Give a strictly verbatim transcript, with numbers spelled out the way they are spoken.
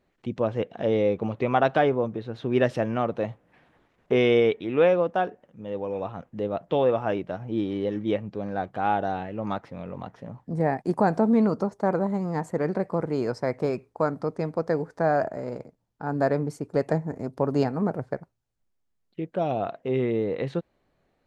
Tipo, hace- eh, como estoy en Maracaibo, empiezo a subir hacia el norte. Eh, y luego tal, me devuelvo baja, de ba- todo de bajadita. Y el viento en la cara, es lo máximo, es lo máximo. Ya. ¿Y cuántos minutos tardas en hacer el recorrido? O sea, que ¿cuánto tiempo te gusta eh, andar en bicicleta eh, por día, no me refiero? Chica, eh, eso.